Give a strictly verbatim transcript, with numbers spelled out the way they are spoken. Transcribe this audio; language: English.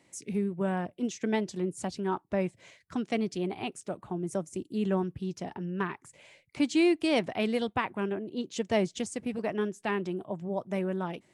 who were instrumental in setting up both Confinity and X dot com is obviously Elon, Peter, and Max. Could you give a little background on each of those, just so people get an understanding of what they were like?